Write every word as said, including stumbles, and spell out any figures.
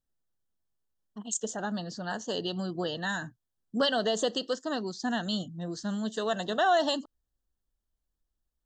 Ay, es que esa también es una serie muy buena. Bueno, de ese tipo es que me gustan a mí, me gustan mucho. Bueno, yo me veo de gente